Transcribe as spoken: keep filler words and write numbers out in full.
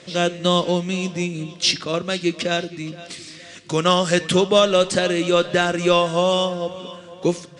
قد ناامیدیم، چیکار مگه کردیم؟ گناه تو بالاتره یا دریاها؟ گفت